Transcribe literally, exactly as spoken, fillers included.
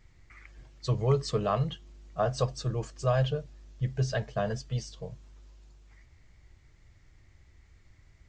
Sowohl zur Land- als auch zur Luftseite gibt es ein kleines Bistro.